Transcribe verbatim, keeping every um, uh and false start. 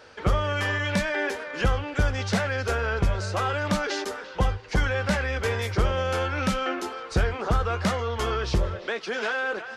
Böyle yangın içeriden sarmış, bak kül eder beni gönlüm tenhada kalmış bekler.